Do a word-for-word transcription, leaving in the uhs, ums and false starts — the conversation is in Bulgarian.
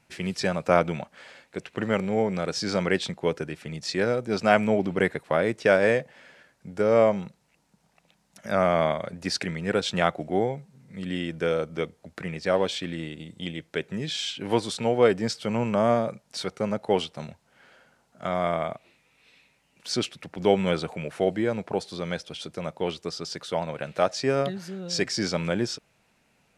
дефиниция на тая дума. Като примерно на расизъм речниковата дефиниция, да знаем много добре каква е. Тя е да а, дискриминираш някого или да, да го принизяваш или, или петниш въз основа единствено на цвета на кожата му. А, същото подобно е за хомофобия, но просто заместваш цвета на кожата с сексуална ориентация, за... сексизъм, нали?